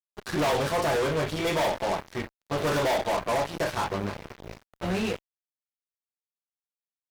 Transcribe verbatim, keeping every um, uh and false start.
คือเราไม่เข้าใจว่าทำไมพี่ไม่บอกก่อนคือมันควรจะบอกก่อนเพราะว่าพี่จะขาดตรงไหนเฮ้ย